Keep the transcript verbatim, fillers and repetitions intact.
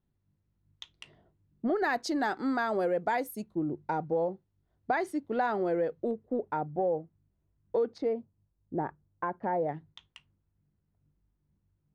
Munachinamma nwere báịsikụl abụọ. Báịsikụl a nwere ụkwụ abụọ, oche na aka ya.